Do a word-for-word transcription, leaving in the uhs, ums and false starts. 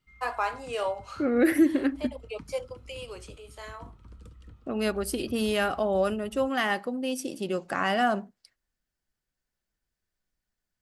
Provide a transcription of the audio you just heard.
À, quá nhiều. Ừ. Thế đồng nghiệp trên công ty của chị thì sao? Đồng nghiệp của chị thì ờ, ổn, nói chung là công ty chị thì được cái là